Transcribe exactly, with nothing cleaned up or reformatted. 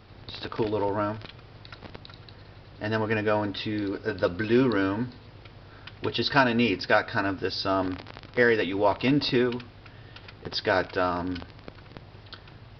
Just a cool little room. And then we're going to go into the blue room, which is kind of neat. It's got kind of this um, area that you walk into. It's got um,